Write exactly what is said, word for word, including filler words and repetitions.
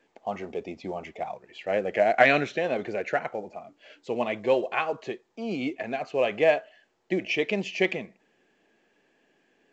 one fifty, two hundred calories, right? Like I, I understand that because I track all the time. So when I go out to eat and that's what I get, dude, chicken's chicken.